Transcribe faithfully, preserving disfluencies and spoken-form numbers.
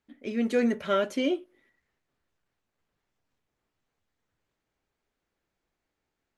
Are you enjoying the party?